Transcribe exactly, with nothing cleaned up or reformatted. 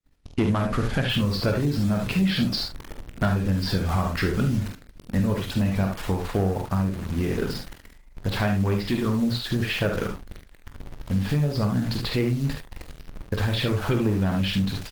In my professional studies and avocations, I've been so hard-driven, in order to make up for four idle years, that I am wasted almost to a shadow, and fears are entertained that I shall wholly vanish into